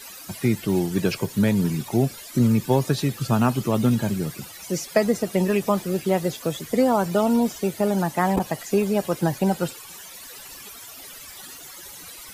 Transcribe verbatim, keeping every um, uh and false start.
αυτή του βιντεοσκοπημένου υλικού, την υπόθεση του θανάτου του Αντώνη Καριώτη. Στις πέντε Σεπτεμβρίου λοιπόν του δύο χιλιάδες είκοσι τρία ο Αντώνης ήθελε να κάνει ένα ταξίδι από την Αθήνα προς